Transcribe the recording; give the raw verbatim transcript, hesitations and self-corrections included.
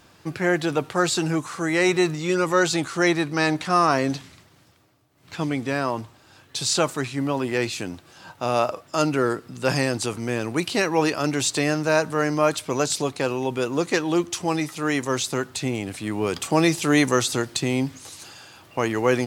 compared to the person who created the universe and created mankind coming down to suffer humiliation uh, under the hands of men. We can't really understand that very much, but let's look at it a little bit. Look at Luke twenty-three, verse thirteen, if you would. twenty-three, verse thirteen, while you're waiting